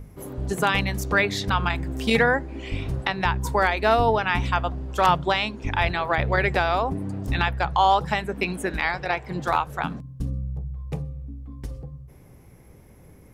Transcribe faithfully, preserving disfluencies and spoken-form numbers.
design inspiration on my computer, and that's where I go when I have a draw blank. I know right where to go, and I've got all kinds of things in there that I can draw from.